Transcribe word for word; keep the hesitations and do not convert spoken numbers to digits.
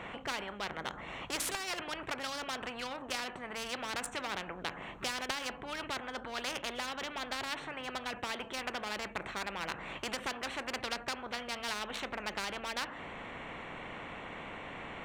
ഇക്കാര്യം പറഞ്ഞത്. ഇസ്രായേൽ മുൻ പ്രതിരോധ മന്ത്രി യോവ് ഗാലന്റിനെതിരെയും അറസ്റ്റ് വാറന്റുണ്ട്. കാനഡ എപ്പോഴും പറഞ്ഞതുപോലെ എല്ലാവരും അന്താരാഷ്ട്ര നിയമങ്ങൾ പാലിക്കേണ്ടത് വളരെ പ്രധാനമാണ്. ഇത് സംഘർഷത്തിന് തുടക്കം മുതൽ ഞങ്ങൾ ആവശ്യപ്പെടുന്ന കാര്യമാണ്.